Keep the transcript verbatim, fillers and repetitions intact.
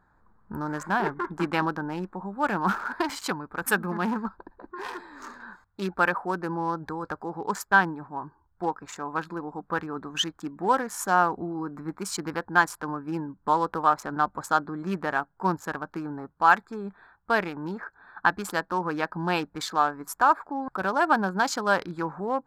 Ну, не знаю, дійдемо до неї і поговоримо, що ми про це думаємо. І переходимо до такого останнього, поки що важливого періоду в житті Бориса. У дві тисячі дев'ятнадцятому він балотувався на посаду лідера консервативної партії, переміг, а після того, як Мей пішла у відставку, королева назначила його